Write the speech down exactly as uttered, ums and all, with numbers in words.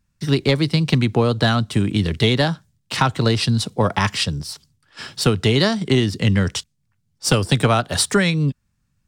Basically, everything can be boiled down to either data, calculations, or actions. So data is inert. So think about a string.